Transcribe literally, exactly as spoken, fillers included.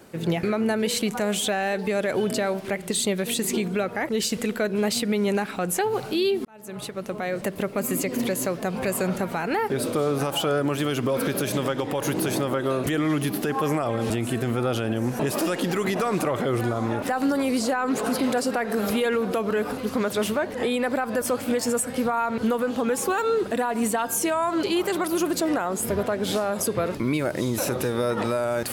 Mam na myśli to, że biorę udział praktycznie we wszystkich blogach, jeśli tylko na siebie nie nachodzą i bardzo mi się podobają te propozycje, które są tam prezentowane. Jest to zawsze możliwość, żeby odkryć coś nowego, poczuć coś nowego. Wielu ludzi tutaj poznałem dzięki tym wydarzeniom. Jest to taki drugi dom trochę już dla mnie. Dawno nie widziałam w krótkim czasie tak wielu dobrych krótkometrażówek i naprawdę co chwilę się zaskakiwałam nowym pomysłem, realizacją i też bardzo dużo wyciągnęłam z tego, także super. Miła inicjatywa dla